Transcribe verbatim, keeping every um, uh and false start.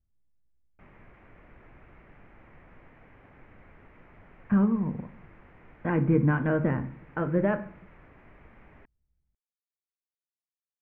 Oh, I did not know that. Oh, but that